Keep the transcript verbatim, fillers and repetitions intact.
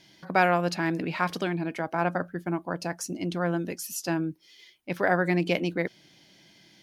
talk about it all the time, that we have to learn how to drop out of our prefrontal cortex and into our limbic system if we're ever going to get any great